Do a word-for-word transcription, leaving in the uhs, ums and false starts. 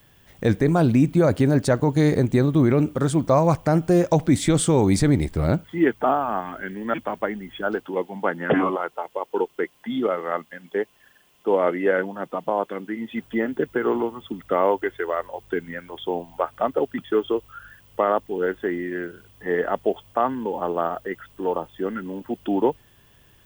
El tema litio aquí en el Chaco, que entiendo tuvieron resultados bastante auspiciosos, viceministro, ¿eh? Sí, está en una etapa inicial, estuve acompañando la etapa prospectiva, realmente todavía es una etapa bastante incipiente, pero los resultados que se van obteniendo son bastante auspiciosos para poder seguir eh, apostando a la exploración en un futuro.